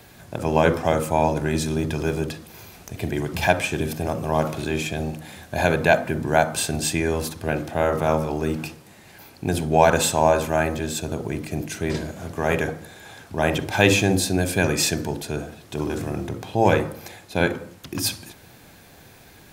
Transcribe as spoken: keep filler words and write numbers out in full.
They have a low profile, they're easily delivered, they can be recaptured if they're not in the right position. They have adaptive wraps and seals to prevent paravalvular leak. And there's wider size ranges so that we can treat a, a greater range of patients, and they're fairly simple to deliver and deploy. So it's